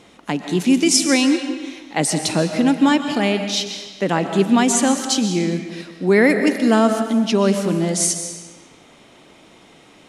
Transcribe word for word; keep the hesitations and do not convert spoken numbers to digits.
I give you this ring as a token of my pledge that I give myself to you. Wear it with love and joyfulness